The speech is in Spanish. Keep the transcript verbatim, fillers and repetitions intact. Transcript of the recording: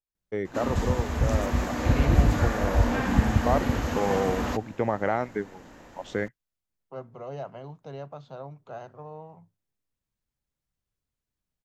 eh, carro Pro, o sea, así mismo como el Spark o un poquito más grande, o no sé. Pues, bro, ya me gustaría pasar a un carro,